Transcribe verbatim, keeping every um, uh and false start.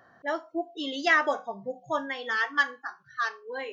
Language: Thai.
แล้วทุกอิริยาบถของทุกคนในร้านมันสำคัญเว้ย